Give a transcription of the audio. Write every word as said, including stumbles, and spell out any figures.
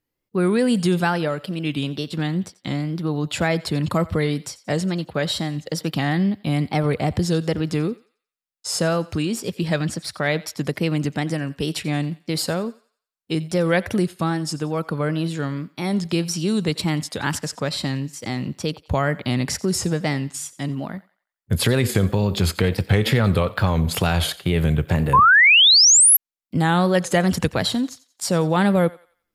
We really do value our community engagement, and we will try to incorporate as many questions as we can in every episode that we do. So please, if you haven't subscribed to the Kyiv Independent on Patreon, do so. It directly funds the work of our newsroom and gives you the chance to ask us questions and take part in exclusive events and more. It's really simple. Just go to patreon.com slash Kyiv Independent. Now let's dive into the questions. So one of our